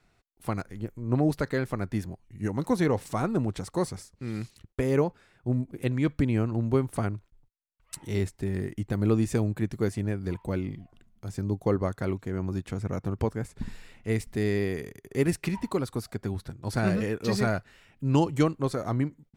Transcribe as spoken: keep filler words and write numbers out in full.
Fana- no me gusta caer en el fanatismo. Yo me considero fan de muchas cosas. Mm. Pero, un, en mi opinión, un buen fan, este, y también lo dice un crítico de cine del cual, haciendo un callback a lo que habíamos dicho hace rato en el podcast, este, eres crítico de las cosas que te gustan. O sea, uh-huh. eh, sí, o sí. sea, no, yo, o sea, a mí,